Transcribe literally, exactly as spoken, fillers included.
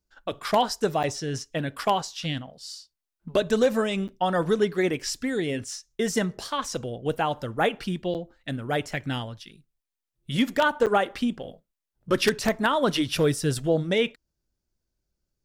across devices and across channels. But delivering on a really great experience is impossible without the right people and the right technology. You've got the right people, but your technology choices will make